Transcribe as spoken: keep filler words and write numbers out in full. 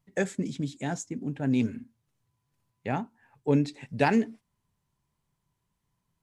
öffne ich mich erst dem Unternehmen. Ja? Und dann